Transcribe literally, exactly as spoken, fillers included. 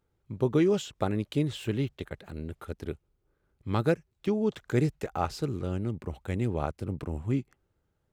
بہٕ گٔیوس پنٕنۍ کِنۍ سلی ٹکٹ اننہٕ خٲطرٕ مگر تیوٗت کٔرتھ تہ آسہٕ لٲنہٕ برٛونٛہہ کنہ واتنہٕ برٛونٛہٕے